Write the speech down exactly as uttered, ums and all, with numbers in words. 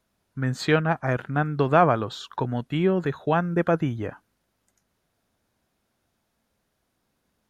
Menciona a Hernando Dávalos como tío de Juan de Padilla.